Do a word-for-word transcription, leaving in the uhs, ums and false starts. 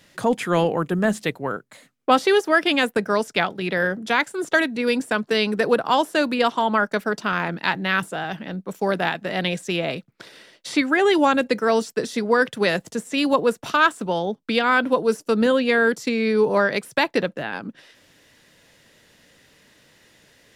cultural or domestic work. While she was working as the Girl Scout leader, Jackson started doing something that would also be a hallmark of her time at NASA, and before that, the N A C A. She really wanted the girls that she worked with to see what was possible beyond what was familiar to or expected of them.